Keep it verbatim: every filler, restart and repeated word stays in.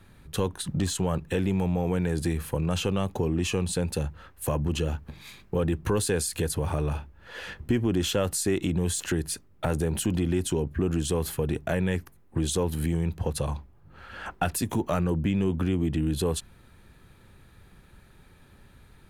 talk this one early momo Wednesday for National Coalition Center for Abuja, but the process gets wahala. People dey shout say e no straight as them too delay to upload results for the I N E C result viewing portal. Atiku and Obi no agree with the results.